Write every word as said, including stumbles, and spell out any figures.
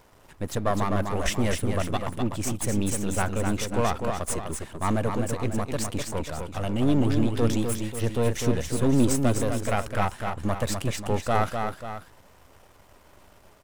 My třeba máme plošně zhruba dva a půl tisíce míst v základních školách kapacitu. Máme dokonce i v mateřských školkách, ale není možné to říct, že to je všude. Jsou místa, kde zkrátka v mateřských školkách